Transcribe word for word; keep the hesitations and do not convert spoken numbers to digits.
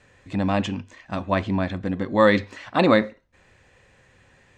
You can imagine uh, why he might have been a bit worried. Anyway,